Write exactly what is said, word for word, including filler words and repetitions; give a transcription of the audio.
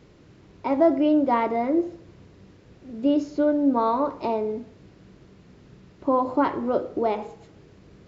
Evergreen Gardens Djitsun Mall and Poh Huat Road West